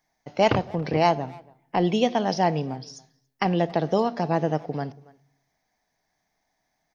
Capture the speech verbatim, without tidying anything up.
La terra conreada, el dia de les ànimes, en la tardor acabada de començar.